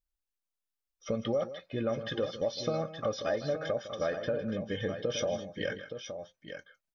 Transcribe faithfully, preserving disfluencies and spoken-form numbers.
Von dort gelangte das Wasser aus eigener Kraft weiter in den Behälter Schafberg.